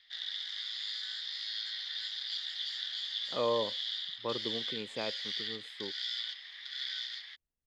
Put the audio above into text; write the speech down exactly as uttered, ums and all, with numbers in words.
آه، برضه ممكن يساعد في امتصاص الصوت.